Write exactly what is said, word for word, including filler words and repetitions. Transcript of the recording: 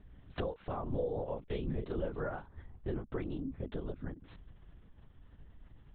thought far more of being her deliverer than of bringing her deliverance.